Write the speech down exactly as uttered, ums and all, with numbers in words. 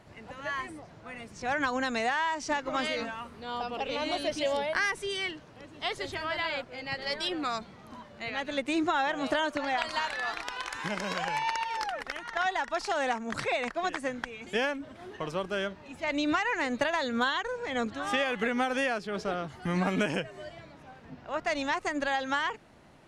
En todas, bueno, ¿se llevaron alguna medalla? ¿Cómo así? No, no Fernando se llevó él. Ah, sí, él. Él se llevó la de, en atletismo. En atletismo, a ver, mostranos tu medalla. Tenés todo el apoyo de las mujeres, ¿cómo te sentís? Bien, por suerte bien. ¿Y se animaron a entrar al mar en octubre? Sí, el primer día yo o sea, me mandé. ¿Vos te animaste a entrar al mar?